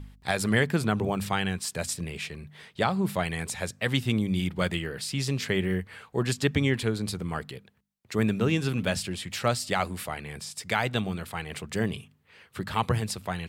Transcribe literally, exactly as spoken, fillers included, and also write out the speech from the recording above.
As America's number one finance destination, Yahoo Finance has everything you need, whether you're a seasoned trader or just dipping your toes into the market. Join the millions of investors who trust Yahoo Finance to guide them on their financial journey. For comprehensive financial